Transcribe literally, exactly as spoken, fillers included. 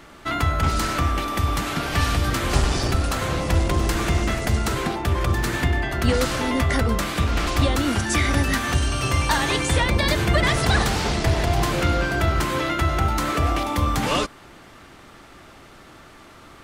妖怪の加護に闇に打ち払うアレキサンダル・プラズマ。